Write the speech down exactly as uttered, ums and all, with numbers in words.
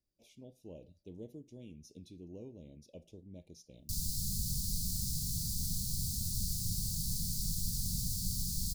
National flood, the river drains into the lowlands of Turkmenistan.